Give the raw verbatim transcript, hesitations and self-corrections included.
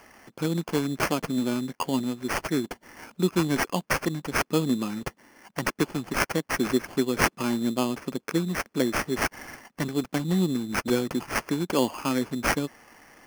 The pony came trotting round the corner of the street, looking as obstinate as Pony might, and picking his steps as if he were spying about for the cleanest places, and would by no means go to the street or hurry himself